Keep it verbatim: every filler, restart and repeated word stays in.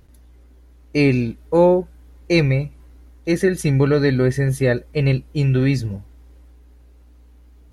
El Om es el símbolo de lo esencial en el hinduismo.